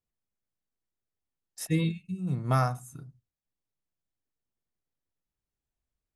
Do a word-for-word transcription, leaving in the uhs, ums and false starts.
Sim, massa.